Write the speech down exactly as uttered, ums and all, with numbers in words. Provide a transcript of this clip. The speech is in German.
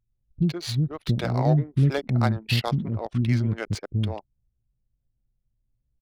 Des wirft der Augenfleck einen Schatten auf diesen Rezeptor.